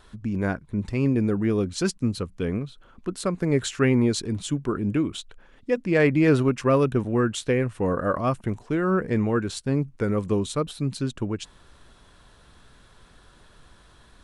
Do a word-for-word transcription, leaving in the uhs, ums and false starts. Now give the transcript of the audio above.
be not contained in the real existence of things, but something extraneous and superinduced. Yet the ideas which relative words stand for are often clearer and more distinct than of those substances to which